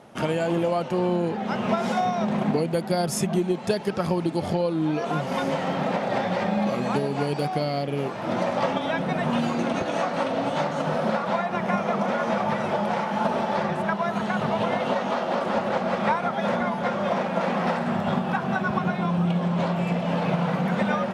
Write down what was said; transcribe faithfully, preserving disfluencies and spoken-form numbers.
xale yaa ngi lewaatoo Boy Dakar siggi ni tekk taxaw di ko xool Aldo Boy Dakar